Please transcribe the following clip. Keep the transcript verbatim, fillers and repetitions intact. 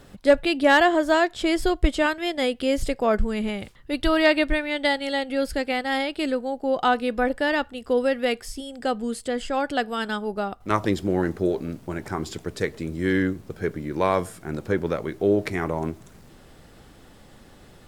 जबकि ग्यारह हजार छह सौ पिचानवे नए केस रिकॉर्ड हुए हैं। विक्टोरिया के प्रीमियर डैनियल एंड्रयूज का कहना है कि लोगों को आगे बढ़कर अपनी कोविड वैक्सीन का बूस्टर शॉट लगवाना होगा। Nothing's more important when it comes to protecting you, the people you love, and the people that we all count on